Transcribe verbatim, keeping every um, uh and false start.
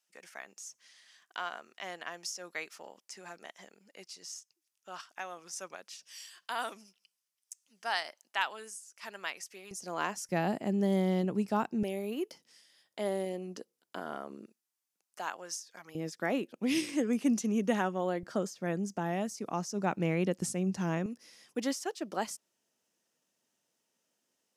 good friends. Um, and I'm so grateful to have met him. It's just, ugh, I love him so much. Um, but that was kind of my experience in Alaska. And then we got married, and um, that was, I mean, it was great. We, we continued to have all our close friends by us who also got married at the same time, which is such a blessing.